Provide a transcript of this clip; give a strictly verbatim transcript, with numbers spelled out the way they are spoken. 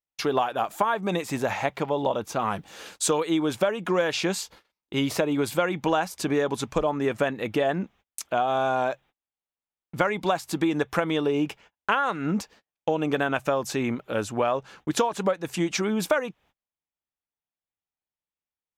like that. Five minutes is a heck of a lot of time. So he was very gracious. He said he was very blessed to be able to put on the event again. Uh, very blessed to be in the Premier League and owning an N F L team as well. We talked about the future. He was very